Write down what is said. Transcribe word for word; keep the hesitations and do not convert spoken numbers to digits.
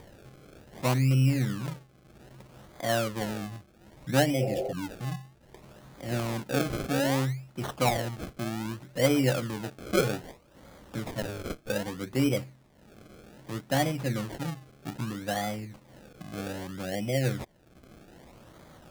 from the moon as a normal distribution, and Earth four describes the area under the curve instead of that of the data. With that information, we can divide the narrative.